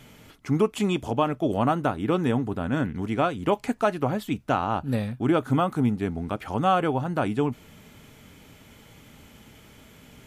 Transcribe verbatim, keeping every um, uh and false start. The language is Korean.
중도층이 법안을 꼭 원한다 이런 내용보다는 우리가 이렇게까지도 할 수 있다. 네. 우리가 그만큼 이제 뭔가 변화하려고 한다 이 점을